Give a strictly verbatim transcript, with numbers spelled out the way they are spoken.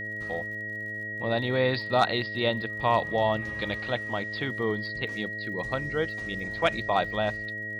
four. Well anyways, that is the end of part one. Gonna collect my two bones to take me up to one hundred, meaning twenty-five left.